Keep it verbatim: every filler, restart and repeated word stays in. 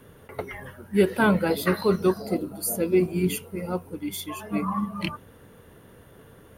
yatangaje ko Dr Dusabe yishwe hakoreshejwe